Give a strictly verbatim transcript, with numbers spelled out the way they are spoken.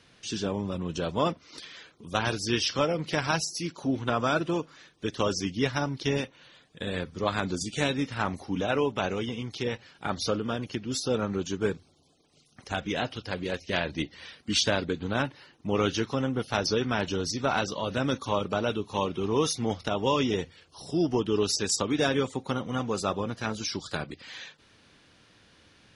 جوان و نوجوان، ورزشکارم که هستی، کوهنورد و به تازگی هم که راه اندازی کردید همکوله رو برای اینکه امثال منی که دوست دارن راجع به طبیعت و طبیعت گردی بیشتر بدونن مراجعه کنن به فضای مجازی و از آدم کاربلد و کاردرست محتوای خوب و درست حسابی دریافت کنن، اونم با زبان طنز و شوخ طبع.